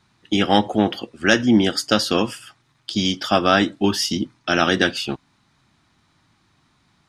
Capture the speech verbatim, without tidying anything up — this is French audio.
Il rencontre Vladimir Stassov qui y travaille aussi à la rédaction.